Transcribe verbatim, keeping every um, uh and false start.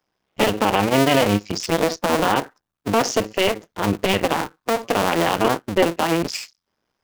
El parament de l'edifici restaurat va ser fet amb pedra poc treballada del país.